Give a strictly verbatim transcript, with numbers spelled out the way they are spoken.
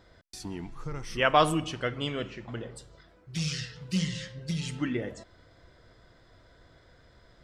С ним хорошо. Я базучик, огнеметчик, блядь. Дыш, дыш, дыш, блядь.